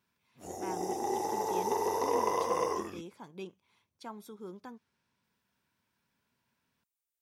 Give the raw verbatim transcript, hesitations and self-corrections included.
Bà Nguyễn Thị Kim Tiến, Bộ trưởng Y tế khẳng định, trong xu hướng tăng